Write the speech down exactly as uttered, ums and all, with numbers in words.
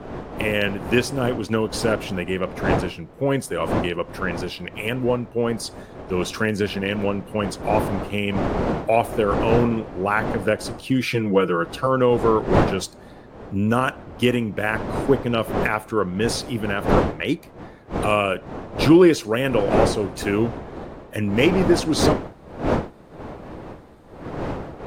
And this night was no exception. They gave up transition points. They often gave up transition and one points. Those transition and one points often came off their own lack of execution, whether a turnover or just not getting back quick enough after a miss, even after a make. Uh, Julius Randle also too. And maybe this was some